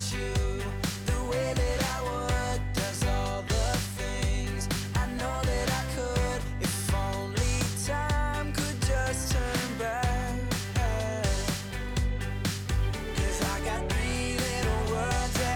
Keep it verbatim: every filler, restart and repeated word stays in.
you the way that I would, does all the things I know that I could, if only time could just turn back. Cause I got three little words that